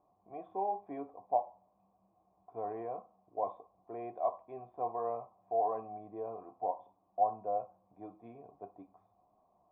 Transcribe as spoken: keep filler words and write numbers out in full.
Miso Field's pop career was played up in several foreign media reports on the guilty verdicts.